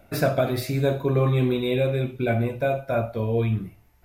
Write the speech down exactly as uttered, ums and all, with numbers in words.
Desaparecida colonia minera del planeta Tatooine.